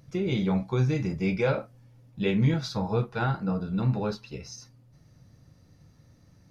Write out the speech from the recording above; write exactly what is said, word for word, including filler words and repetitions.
ayant causé des dégâts, les murs sont repeints dans de nombreuses pièces.